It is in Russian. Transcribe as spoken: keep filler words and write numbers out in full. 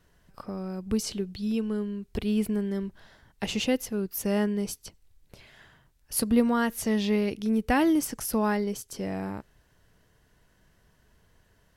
быть любимым, признанным, ощущать свою ценность. Сублимация же генитальной сексуальности